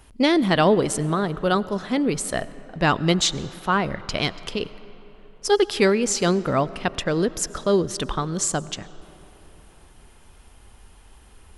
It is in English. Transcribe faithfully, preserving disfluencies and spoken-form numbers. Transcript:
Nan had always in mind what Uncle Henry said about mentioning fire to Aunt Kate, so the curious young girl kept her lips closed upon the subject.